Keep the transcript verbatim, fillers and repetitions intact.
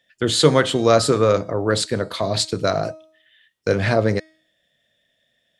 There's so much less of a a risk and a cost to that than having